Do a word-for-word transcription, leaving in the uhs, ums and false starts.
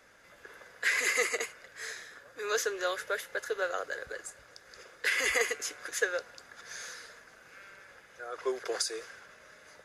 Mais moi ça me dérange pas, je suis pas très bavarde à la base. Du coup ça va. À quoi vous pensez?